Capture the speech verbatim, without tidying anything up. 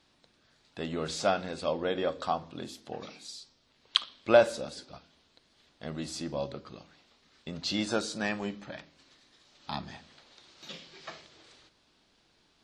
that your Son has already accomplished for us. Bless us, God, and receive all the glory. In Jesus' name we pray. Amen.